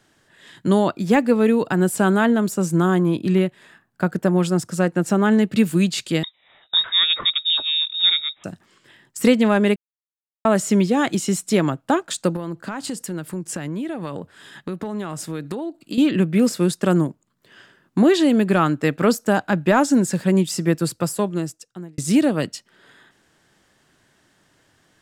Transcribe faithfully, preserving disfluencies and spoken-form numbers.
Но я говорю о национальном сознании или, как это можно сказать, национальной привычке. Среднего американца семья и система так, чтобы он качественно функционировал, выполнял свой долг и любил свою страну. Мы же, иммигранты, просто обязаны сохранить в себе эту способность анализировать,